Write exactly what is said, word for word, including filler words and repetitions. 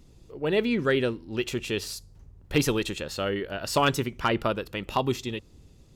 whenever you read a literature piece of literature, so a scientific paper that's been published in a